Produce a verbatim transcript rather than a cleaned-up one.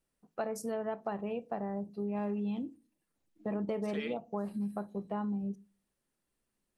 para estudiar la pared, para estudiar bien, pero Sí, debería, pues, mi facultad me dice.